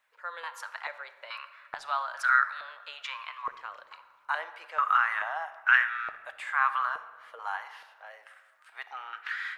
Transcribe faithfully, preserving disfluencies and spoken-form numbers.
permanence of everything, as well as our own aging and mortality. I'm Pico Iyer. I'm a traveler for life. I've written